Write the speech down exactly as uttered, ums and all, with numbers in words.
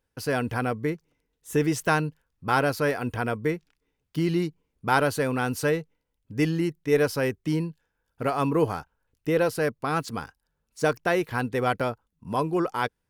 सय अन्ठानब्बे, सिविस्तान बाह्र सय अन्ठानब्बे, किली बाह्र सय उनान्सय, दिल्ली तेह्र सय तिन र अमरोहा तेह्र सय पाँचमा चगताई खानतेबाट मङ्गोल आक्रमण